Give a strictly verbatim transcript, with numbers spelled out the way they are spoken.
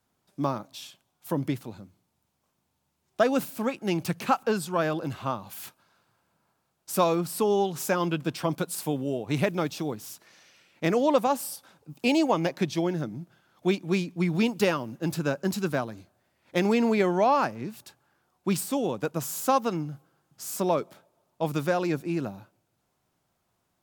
march from Bethlehem. They were threatening to cut Israel in half. So Saul sounded the trumpets for war. He had no choice. And all of us, anyone that could join him, we, we, we went down into the, into the valley. And when we arrived, we saw that the southern slope of the valley of Elah